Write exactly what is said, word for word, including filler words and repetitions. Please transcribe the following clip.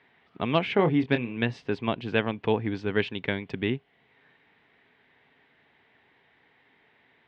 I'm not sure he's been missed as much as everyone thought he was originally going to be.